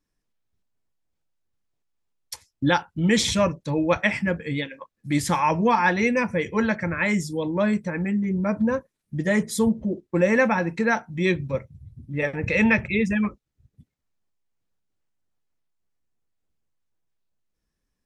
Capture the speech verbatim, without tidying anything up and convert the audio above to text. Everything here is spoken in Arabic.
لا مش شرط، هو احنا ب... يعني بيصعبوها علينا، فيقول لك انا عايز والله تعمل لي المبنى بداية سمكه قليلة، بعد كده بيكبر. يعني كأنك ايه زي ما